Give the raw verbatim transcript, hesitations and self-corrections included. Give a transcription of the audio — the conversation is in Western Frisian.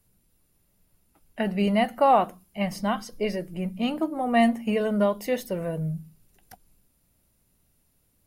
It wie net kâld en 's nachts is it gjin inkeld moment hielendal tsjuster wurden.